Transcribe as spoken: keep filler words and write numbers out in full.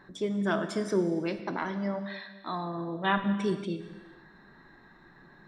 Chiên giò chiên xù với cả bao nhiêu, ờ, gam thịt thì